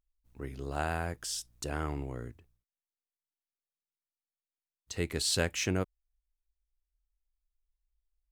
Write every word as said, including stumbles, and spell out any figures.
relax downward. Take a section of